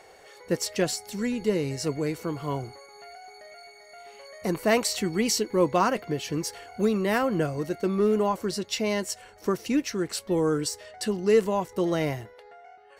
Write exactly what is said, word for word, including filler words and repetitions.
that's just three days away from home. And thanks to recent robotic missions, we now know that the moon offers a chance for future explorers to live off the land,